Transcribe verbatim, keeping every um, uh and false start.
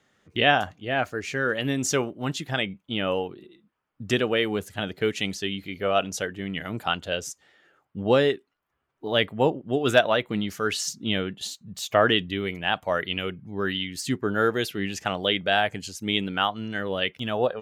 Yeah, yeah, for sure. And then so once you kind of, you know, did away with kind of the coaching so you could go out and start doing your own contests, what like what what was that like when you first, you know, just started doing that part? You know, were you super nervous? Were you just kind of laid back and just me in the mountain, or like, you know, what